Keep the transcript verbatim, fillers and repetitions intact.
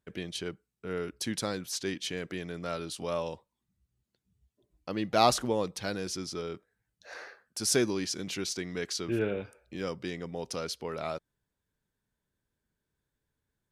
championship, or two-time state champion in that as well. I mean, basketball and tennis is a, to say the least, interesting mix of, yeah. you know, being a multi-sport athlete.